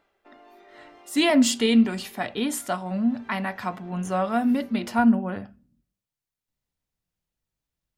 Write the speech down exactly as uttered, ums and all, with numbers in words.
Sie entstehen durch Veresterung einer Carbonsäure mit Methanol.